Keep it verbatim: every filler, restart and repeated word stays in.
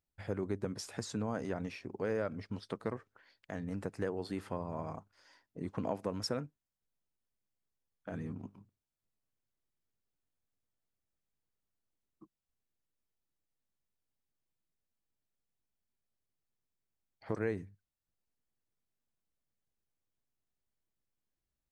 حلو جدا، بس تحس ان هو يعني شوية مش مستقر، يعني ان انت تلاقي وظيفة يكون افضل مثلا. يعني حرية.